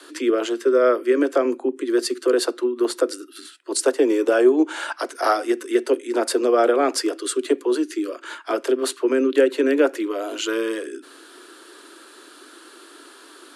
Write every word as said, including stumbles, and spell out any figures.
že teda vieme tam kúpiť veci, ktoré sa tu dostať v podstate nedajú a, a je, je to iná cenová relácia. Tu sú tie pozitíva. Ale treba spomenúť aj tie negatíva, že